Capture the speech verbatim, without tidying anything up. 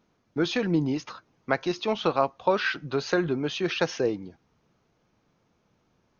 Monsieur le ministre, ma question se rapproche de celle de Monsieur Chassaigne.